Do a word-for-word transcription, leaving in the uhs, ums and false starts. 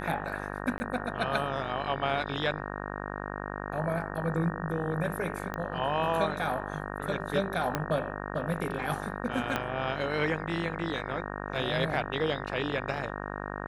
ดอะอ๋อเอาเอามาเรียนเอามาเอามาดูดู Netflix เพราะอ๋อเครื่องเก่าเครื่องเครื่ Netflix องเก่ามันเปิดเปิดไม่ติดแล้วอ่าเออเออยังดียังดีอย่างน้อยไอ อ่ iPad านี่ก็ยังใช้เรียนได้